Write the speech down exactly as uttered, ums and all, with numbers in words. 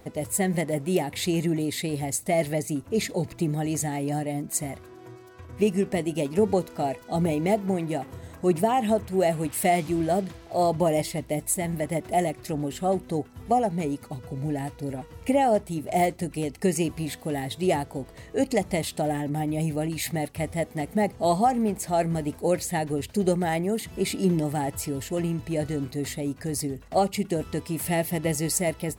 szenvedett diák sérüléséhez tervezi és optimalizálja a rendszer. Végül pedig egy robotkar, amely megmondja, hogy várható-e, hogy felgyullad a balesetet szenvedett elektromos autó valamelyik akkumulátora. Kreatív, eltökélt középiskolás diákok ötletes találmányaival ismerkedhetnek meg a harmincharmadik Országos Tudományos és Innovációs Olimpia döntősei közül. A csütörtöki felfedező szerkesztő